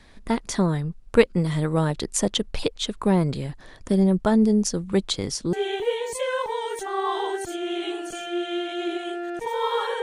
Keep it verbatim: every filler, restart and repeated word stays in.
That time, Britain had arrived at such a pitch of grandeur that an abundance of riches